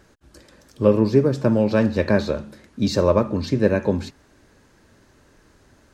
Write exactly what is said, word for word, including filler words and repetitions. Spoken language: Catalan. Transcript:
La Roser va estar molts anys a casa i se la va considerar com si